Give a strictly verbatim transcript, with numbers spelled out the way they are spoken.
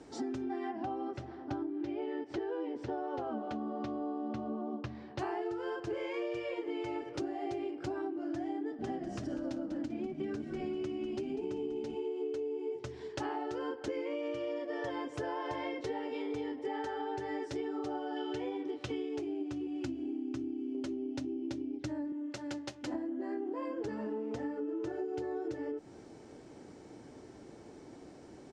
that holds a mirror to your soul. I will be the earthquake crumbling the pedestal beneath your feet. I will be the landslide dragging you down as you wallow in defeat. Na, na, na, na, na, na, na, na, na.